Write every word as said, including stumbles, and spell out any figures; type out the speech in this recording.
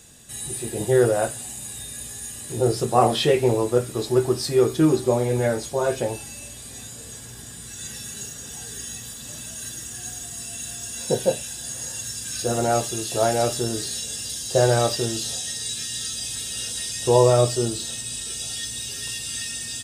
if you can hear that. You notice the bottle shaking a little bit because liquid C O two is going in there and splashing. Seven ounces, nine ounces, ten ounces, twelve ounces.